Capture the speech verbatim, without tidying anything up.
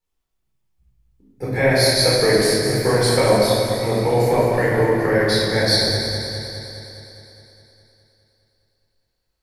The pass separates the furnace valves from the Bowfell Craig Road Crags Massing.